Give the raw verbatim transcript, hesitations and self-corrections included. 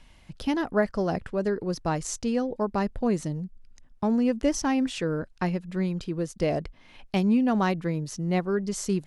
I cannot recollect whether it was by steel or by poison. Only of this I am sure, I have dreamed he was dead, and you know my dreams never deceive